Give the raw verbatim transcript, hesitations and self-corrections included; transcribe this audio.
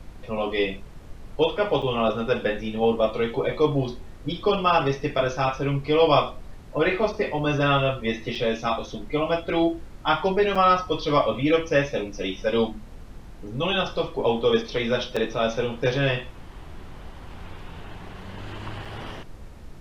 technologii. Pod kapotou naleznete benzínovou dva tečka tři EcoBoost, výkon má dvě stě padesát sedm kilowattů, o rychlost je omezená na dvě stě šedesát osm kilometrů a kombinovaná spotřeba od výrobce je sedm celá sedm. Z nuly na stovku auto vystřelí za čtyři celé sedm vteřiny.